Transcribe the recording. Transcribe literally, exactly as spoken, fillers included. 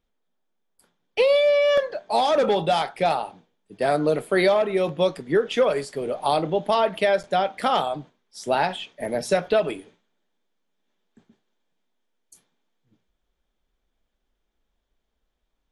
and audible dot com. To download a free audiobook of your choice, go to audiblepodcast dot com slash N S F W.